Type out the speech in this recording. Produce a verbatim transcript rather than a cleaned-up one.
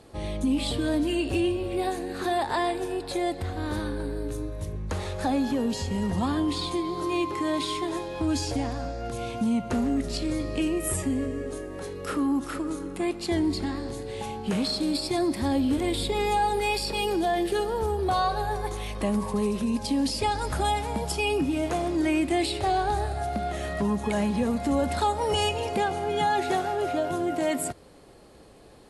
你说你依然还爱着他，还有些往事你割舍不下，你不止一次苦苦的挣扎，越是想他越是让你心乱如麻，但回忆就像困进眼里的沙，不管有多痛你都要柔柔的走。